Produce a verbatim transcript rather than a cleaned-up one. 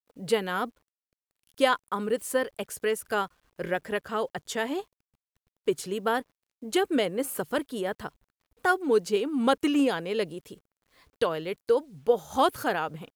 جناب، کیا امرتسر ایکسپریس کا رکھ رکھاؤ اچھا ہے؟ پچھلی بار جب میں نے سفر کیا تھا تب مجھے متلی آنے لگی تھی۔ ٹوائلٹ تو بہت خراب ہیں۔